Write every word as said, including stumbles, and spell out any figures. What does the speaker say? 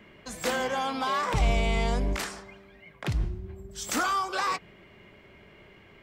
Dirt on my hands, strong like